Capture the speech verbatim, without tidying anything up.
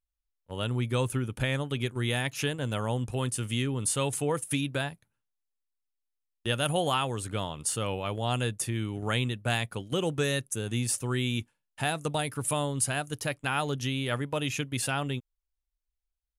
Well, then we go through the panel to get reaction and their own points of view and so forth, feedback. Yeah, that whole hour's gone, so I wanted to rein it back a little bit. Uh, these three have the microphones, have the technology. Everybody should be sounding